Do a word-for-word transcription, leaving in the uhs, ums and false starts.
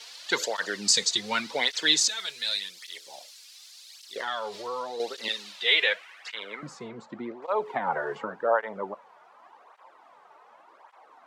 to four hundred sixty-one point three seven million people. The Our World in Data team seems to be low counters regarding the